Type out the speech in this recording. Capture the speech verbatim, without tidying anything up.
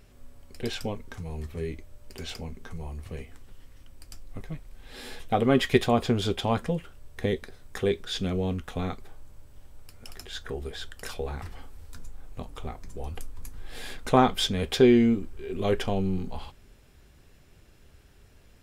this one, Command V, this one, Command V. Okay. Now the Major Kit items are titled kick, click, snow on, clap. I can just call this clap, not clap one. Clap, snare two, low tom,